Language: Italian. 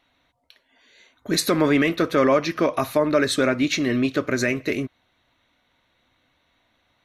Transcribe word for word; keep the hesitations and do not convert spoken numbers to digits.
Questo movimento teologico affonda le sue radici nel mito presente in